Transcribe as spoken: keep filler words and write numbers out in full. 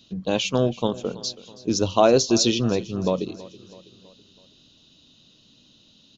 The National Conference is the highest decision-making body.